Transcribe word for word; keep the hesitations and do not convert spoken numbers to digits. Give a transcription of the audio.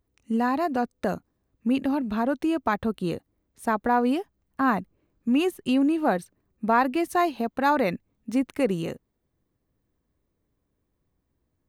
ᱞᱟᱨᱟ ᱫᱚᱛᱛᱚ ᱢᱤᱫᱦᱚᱲ ᱵᱷᱟᱨᱚᱛᱤᱭᱟᱹ ᱯᱟᱴᱷᱚᱠᱤᱭᱟᱹ, ᱥᱟᱯᱲᱟᱣᱤᱭᱟᱹ ᱟᱨ ᱢᱤᱥ ᱤᱭᱩᱱᱤᱵᱷᱟᱨᱥ ᱵᱟᱨᱜᱮᱥᱟᱭ ᱦᱮᱯᱨᱟᱣ ᱨᱮᱱ ᱡᱤᱛᱠᱟᱹᱨᱤᱭᱟᱹ ᱾